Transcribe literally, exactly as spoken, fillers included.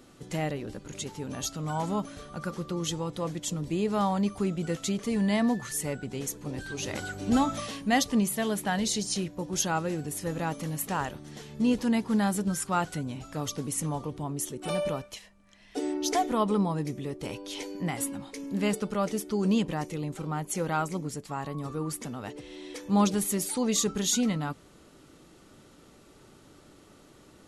teraju da pročitaju nešto novo, a kako to u životu obično biva, oni koji bi da čitaju ne mogu sebi da ispune tu želju. No, meštani sela Stanišići pokušavaju da sve vrate na staro. Nije to neko nazadno shvatanje, kao što bi se moglo pomisliti, naprotiv. Šta je problem ove biblioteke? Ne znamo. Vest o protestu nije pratila informacije o razlogu zatvaranja ove ustanove. Možda se suviše prašine na